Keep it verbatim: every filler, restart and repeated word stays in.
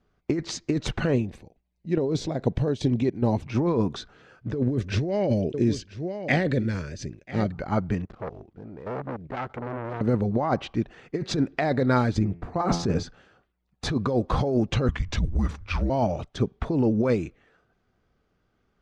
it's it's painful. You know, it's like a person getting off drugs. The withdrawal the is withdrawal agonizing, I've, I've been told. And every documentary I've ever watched, it, it's an agonizing process to go cold turkey, to withdraw, to pull away.